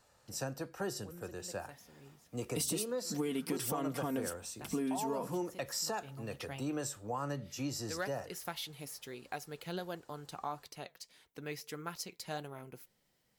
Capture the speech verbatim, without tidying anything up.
sent to prison for this act. Nicodemus it's just really good fun kind of blues rock. All of whom except Nicodemus wanted Jesus dead. The rest is fashion history, as Michela went on to architect the most dramatic turnaround of